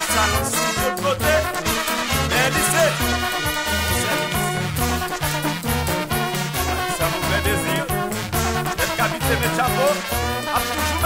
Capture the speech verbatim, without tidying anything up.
Salansi de l'autre côté. Les lycées. Ça vous fait désir d'être capitaine de chapeau.